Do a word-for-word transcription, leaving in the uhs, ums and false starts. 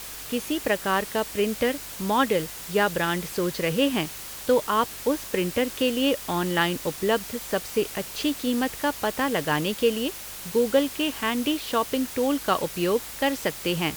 किसी प्रकार का प्रिंटर, मॉडल या ब्रांड सोच रहे हैं, तो आप उस प्रिंटर के लिए ऑनलाइन उपलब्ध सबसे अच्छी कीमत का पता लगाने के लिए गूगल के हैंडी शॉपिंग टूल का उपयोग कर सकते हैं।